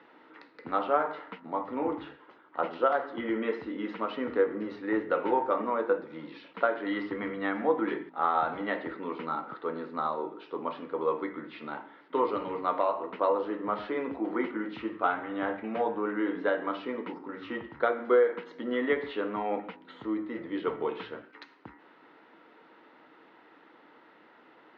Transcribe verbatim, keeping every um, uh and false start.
нажать, макнуть, отжать или вместе и с машинкой вниз лезть до блока, но это движ. Также, если мы меняем модули, а менять их нужно, кто не знал, чтобы машинка была выключена, тоже нужно положить машинку, выключить, поменять модули, взять машинку, включить. Как бы спине легче, но суеты движа больше.